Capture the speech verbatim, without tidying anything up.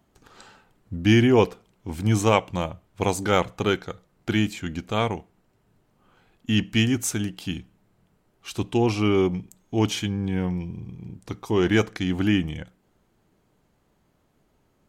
берет внезапно в разгар трека третью гитару и пилит соляки, что тоже очень такое редкое явление.